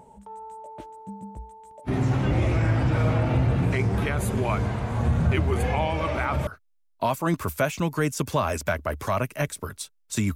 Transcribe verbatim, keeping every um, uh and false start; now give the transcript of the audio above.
And guess what? It was all about her. Offering professional-grade supplies backed by product experts, so you